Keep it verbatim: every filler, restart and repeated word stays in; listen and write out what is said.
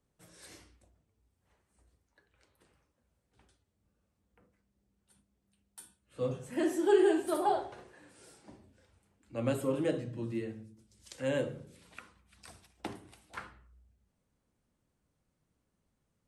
Sor. Sen soruyorsun sana. Lan ben sordum ya Deadpool diye. He.